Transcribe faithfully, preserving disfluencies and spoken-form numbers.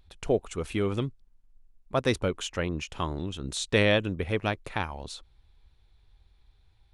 to talk to a few of them, but they spoke strange tongues and stared and behaved like cows.